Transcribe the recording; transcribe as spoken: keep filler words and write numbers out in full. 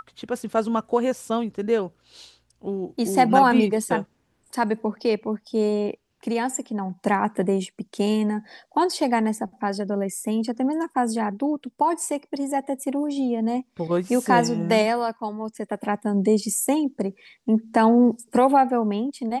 que, tipo assim, faz uma correção, entendeu? O, Isso é o, na bom, amiga, sabe, vista. sabe por quê? Porque criança que não trata desde pequena, quando chegar nessa fase de adolescente, até mesmo na fase de adulto, pode ser que precise até de cirurgia, né? E o Pois caso é. dela, como você está tratando desde sempre, então provavelmente, né,